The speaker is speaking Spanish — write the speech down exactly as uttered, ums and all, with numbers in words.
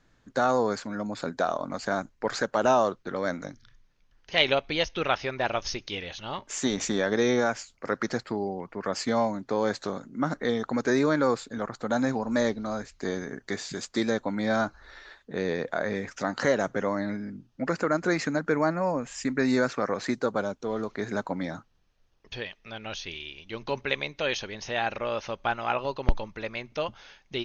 saltado o es un lomo saltado, ¿no? O sea, por separado te lo venden. Sí, ahí lo pillas tu ración de arroz si quieres, ¿no? Sí, sí, agregas, repites tu, tu ración, todo esto. Más, eh, como te digo, en los, en los restaurantes gourmet, ¿no? Este, que es estilo de comida eh, a- eh, extranjera, pero en un restaurante tradicional peruano siempre lleva su arrocito para todo lo que es la comida. Sí, no, no, sí. Yo un complemento, eso, bien sea arroz o pan o algo, como complemento, de